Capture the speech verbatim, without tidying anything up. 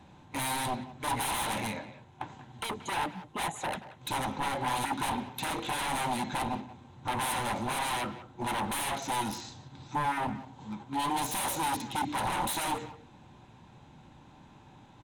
and they'll get out of here. It did, yes, sir. To the point where you can take care of them, you can provide enough water, little boxes, food, the necessities to keep the home safe.